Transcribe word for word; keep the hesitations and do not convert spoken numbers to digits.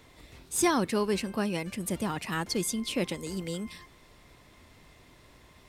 西澳洲卫生官员正在调查最新确诊的一名